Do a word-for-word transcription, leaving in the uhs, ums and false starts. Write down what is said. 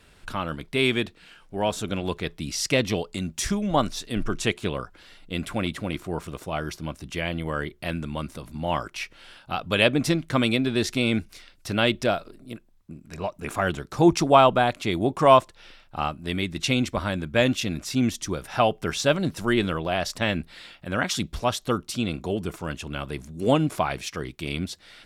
Connor McDavid. We're also going to look at the schedule in two months in particular in twenty twenty-four for the Flyers, the month of January and the month of March. Uh, but Edmonton coming into this game tonight, uh, you know, they, they fired their coach a while back, Jay Woodcroft. Uh, they made the change behind the bench, and it seems to have helped. They're seven and three in their last ten, and they're actually plus thirteen in goal differential now. They've won five straight games.